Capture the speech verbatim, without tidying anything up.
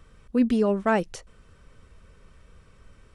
We be all right.